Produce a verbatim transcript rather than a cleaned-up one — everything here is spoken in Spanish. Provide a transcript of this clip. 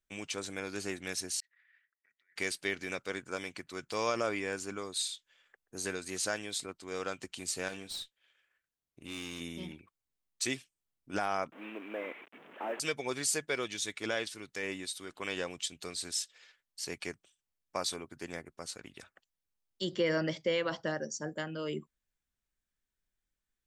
mucho hace menos de seis meses, que despedir de una perrita también que tuve toda la vida desde los, desde los diez años, la tuve durante quince años Sí. y sí, la, me, a veces me pongo triste, pero yo sé que la disfruté y yo estuve con ella mucho, entonces sé que pasó lo que tenía que pasar y ya. Y que donde esté va a estar saltando y